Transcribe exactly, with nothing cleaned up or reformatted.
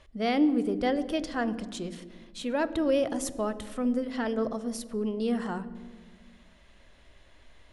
Then, with a delicate handkerchief, she rubbed away a spot from the handle of a spoon near her.